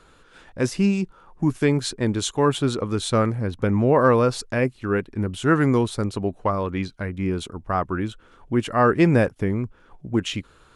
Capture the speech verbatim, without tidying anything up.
As he who thinks and discourses of the Son has been more or less accurate in observing those sensible qualities, ideas, or properties which are in that thing which he